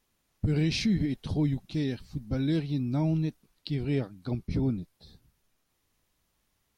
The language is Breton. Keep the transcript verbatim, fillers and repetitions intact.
Perechu e troioù kaer footballerien naoned kevreñ ar gampioned ?